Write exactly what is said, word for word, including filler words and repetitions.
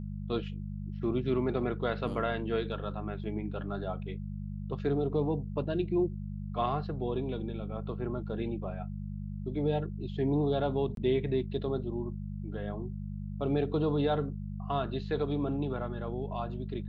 तो शुरू शुरू में तो मेरे को ऐसा बड़ा एंजॉय कर रहा था मैं स्विमिंग करना जाके। तो फिर मेरे को वो पता नहीं क्यों कहाँ से बोरिंग लगने लगा, तो फिर मैं कर ही नहीं पाया। क्योंकि वो यार स्विमिंग वगैरह वो देख देख के तो मैं जरूर गया हूँ, पर मेरे को जो वो यार, हाँ जिससे कभी मन नहीं भरा मेरा, वो आज भी क्रिकेट